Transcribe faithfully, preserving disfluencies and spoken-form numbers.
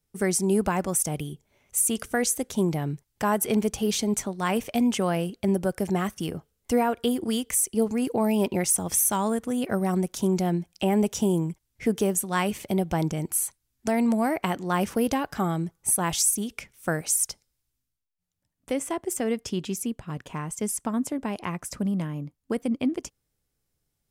Ver's new Bible study, Seek First the Kingdom, God's invitation to life and joy in the book of Matthew. Throughout eight weeks, you'll reorient yourself solidly around the kingdom and the King who gives life in abundance. Learn more at lifeway.com slash seek first. This episode of T G C Podcast is sponsored by Acts twenty-nine with an invitation.